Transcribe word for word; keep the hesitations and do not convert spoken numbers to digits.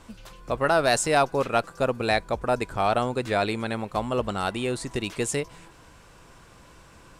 कपड़ा वैसे आपको रख कर ब्लैक कपड़ा दिखा रहा हूँ कि जाली मैंने मुकम्मल बना दी है उसी तरीके से।